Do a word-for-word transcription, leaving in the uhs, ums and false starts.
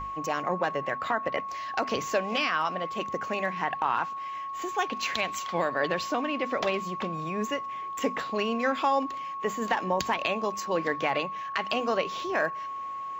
down or whether they're carpeted. Okay, so now I'm going to take the cleaner head off. This is like a transformer. There's so many different ways you can use it to clean your home. This is that multi-angle tool you're getting. I've angled it here.